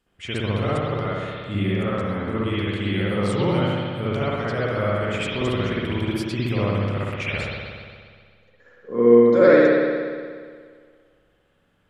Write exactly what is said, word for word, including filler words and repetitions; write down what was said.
общественного транспорта и разные другие такие зоны, там хотят ограничить скорость до тридцати километров в час. Да,